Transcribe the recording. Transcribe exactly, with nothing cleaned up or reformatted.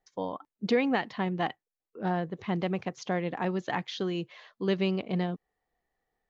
helpful. During that time that uh, the pandemic had started, I was actually living in a